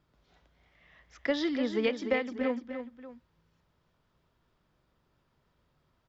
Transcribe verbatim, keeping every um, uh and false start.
скажи лиза я тебя люблю